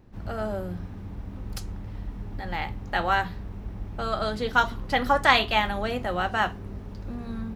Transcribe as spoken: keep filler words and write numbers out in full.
เออนั่นแหละแต่ว่าเออเออฉันเขาฉันเข้าใจแกนะเว้ยแต่ว่าแบบอืม